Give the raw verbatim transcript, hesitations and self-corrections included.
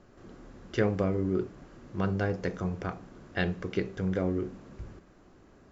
Tiong Bahru Road Mandai Tekong Park and Bukit Tunggal Road